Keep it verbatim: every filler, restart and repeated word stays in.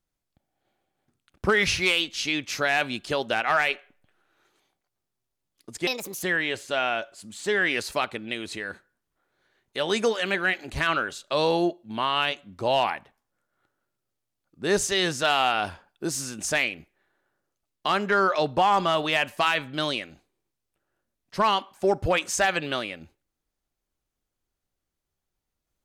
Appreciate you, Trev. You killed that. All right. Let's get into some serious, uh, some serious fucking news here. Illegal immigrant encounters. Oh my God. This is, uh, this is insane. Under Obama, we had five million. Trump, four point seven million.